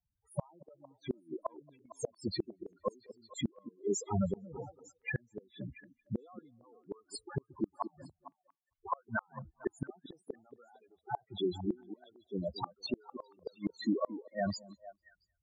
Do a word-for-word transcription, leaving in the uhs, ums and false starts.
five one two only substituted in O T two O is unavailable. Translation. They already know it works perfectly fine. Part nine. It's not just the number additive packages we do everything that's on T O, W two O, and